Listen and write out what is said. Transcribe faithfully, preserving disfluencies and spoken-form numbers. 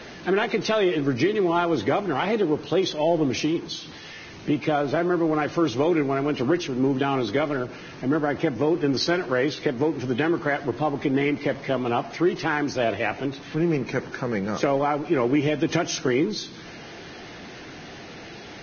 I mean, I can tell you in Virginia when I was governor, I had to replace all the machines. Because I remember when I first voted, when I went to Richmond, moved down as governor, I remember I kept voting in the Senate race, kept voting for the Democrat, Republican name kept coming up. Three times that happened. What do you mean kept coming up? So, I, you know, we had the touch screens.